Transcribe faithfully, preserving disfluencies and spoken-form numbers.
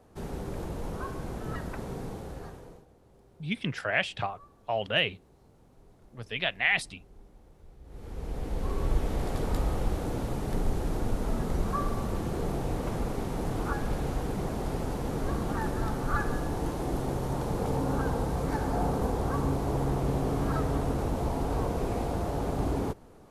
You can trash talk all day, but they got nasty.